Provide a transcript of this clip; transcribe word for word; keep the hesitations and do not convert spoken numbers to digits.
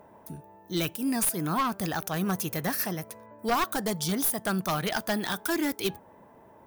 لكن صناعة الأطعمة تدخلت وعقدت جلسة طارئة أقرت